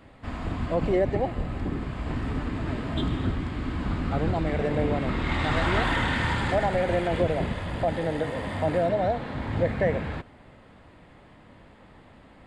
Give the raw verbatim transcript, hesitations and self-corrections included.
Oke, lihat coba. Ada nama yang ada mana? Nama dia? Oh, nama yang ada nama ada. Continental, continental mana? Vector.